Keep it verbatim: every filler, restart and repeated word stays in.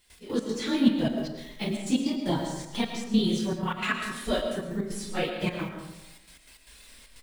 It was a tiny boat, and seated thus, kept sneeze from my half a foot from Ruth's white gown.